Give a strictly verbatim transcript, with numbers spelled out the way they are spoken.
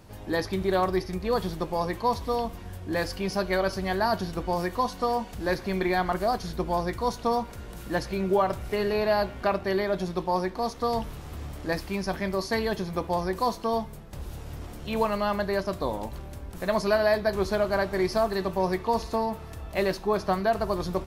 La skin tirador distintivo, ochocientos puntos de costo. La skin saqueadora señalada, ochocientos puntos de costo. La skin brigada marcada, ochocientos puntos de costo. La skin cuartelera, cartelera, ochocientos puntos de costo. La skin sargento sello, ochocientos puntos de costo. Y bueno, nuevamente ya está todo. Tenemos el ala delta crucero caracterizado, quinientos puntos de costo. El escudo estandarte, cuatrocientos